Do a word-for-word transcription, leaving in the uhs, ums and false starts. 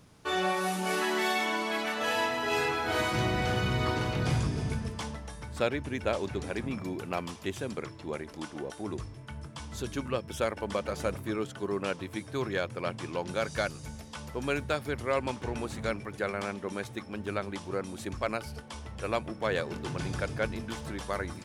Sari berita untuk hari Minggu enam Desember dua ribu dua puluh. Sejumlah besar pembatasan virus corona di Victoria telah dilonggarkan. Pemerintah federal mempromosikan perjalanan domestik menjelang liburan musim panas dalam upaya untuk meningkatkan industri pariwisata.